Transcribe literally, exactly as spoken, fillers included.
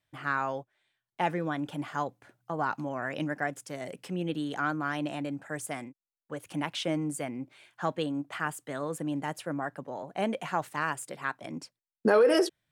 how everyone can help a lot more in regards to community online and in person with connections and helping pass bills. I mean, that's remarkable. And how fast it happened. No, it is.